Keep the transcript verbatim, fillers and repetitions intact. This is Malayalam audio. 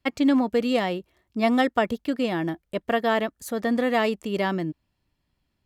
എല്ലാറ്റിനുമുപരിയായി ഞങ്ങൾ പഠിക്കുകയാണ് എപ്രകാരം സ്വതന്ത്രരായിത്തീരാമെന്ന്